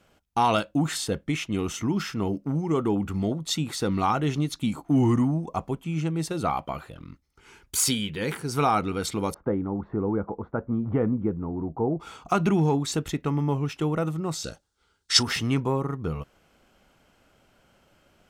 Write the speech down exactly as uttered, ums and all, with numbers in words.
ale už se pyšnil slušnou úrodou dmoucích se mládežnických uhrů a potížemi se zápachem. Psí dech zvládl veslovat stejnou silou jako ostatní jen jednou rukou a druhou se přitom mohl šťourat v nose. Šušnibor byl